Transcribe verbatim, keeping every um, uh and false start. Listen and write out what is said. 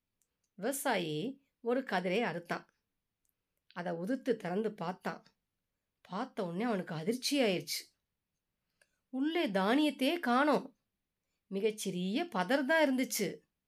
விவசாயி ஒரு கதிரையை அறுத்தான். அதை உதுத்து திறந்து பார்த்தான். பார்த்த உடனே அவனுக்கு அதிர்ச்சி ஆயிடுச்சு. உள்ளே தானியத்தையே காணோம். மிகச்சிறிய பதர் தான் இருந்துச்சு.